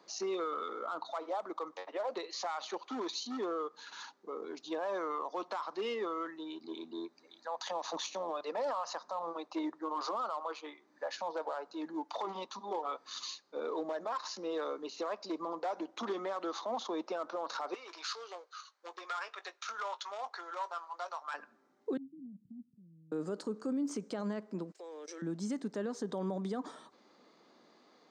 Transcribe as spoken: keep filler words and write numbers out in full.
C'est euh, incroyable comme période. Et ça a surtout aussi, euh, euh, je dirais, euh, retardé euh, les, les, les, les entrées en fonction des maires. Hein. Certains ont été élus en juin. Alors moi, j'ai eu la chance d'avoir été élu au premier tour euh, au mois de mars, mais, euh, mais c'est vrai que les mandats de tous les maires de France ont été un peu entravés et les choses ont, ont démarré peut-être plus lentement que lors d'un mandat normal. Votre commune, c'est Carnac, donc je le disais tout à l'heure, c'est dans le Morbihan.